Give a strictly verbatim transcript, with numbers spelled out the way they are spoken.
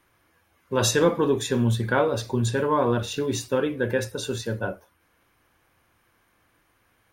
La seva producció musical es conserva a l'Arxiu Històric d'aquesta societat.